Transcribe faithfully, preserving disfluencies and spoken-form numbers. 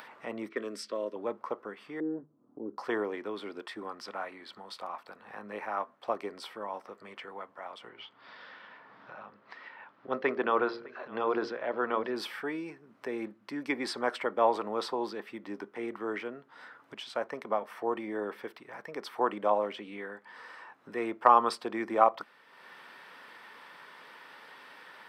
And you can install the web clipper here or Clearly. Those are the two ones that I use most often, and they have plugins for all the major web browsers. Um, One thing to notice, note is Evernote is free. They do give you some extra bells and whistles if you do the paid version, which is I think about forty or fifty. I think it's forty dollars a year. They promise to do the optical